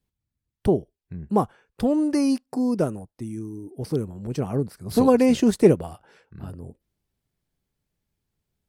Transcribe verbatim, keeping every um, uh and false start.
と、うん、まあ飛んでいくだのっていう恐れももちろんあるんですけど、それは練習してれば、うん、あの